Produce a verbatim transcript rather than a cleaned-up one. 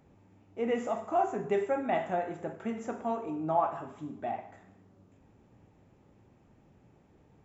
It is of course a different matter if the principal ignored her feedback.